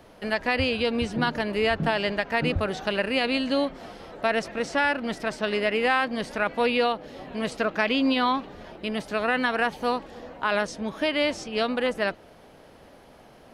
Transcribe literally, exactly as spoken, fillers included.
Lehendakari, yo misma, candidata a Lehendakari por Euskal Herria Bildu, para expresar nuestra solidaridad, nuestro apoyo, nuestro cariño y nuestro gran abrazo a las mujeres y hombres de la